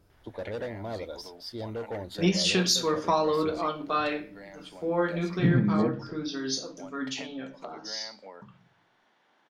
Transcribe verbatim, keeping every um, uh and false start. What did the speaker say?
su carrera en Madras, siendo con These ships were followed on by the four nuclear-powered cruisers of the Virginia class.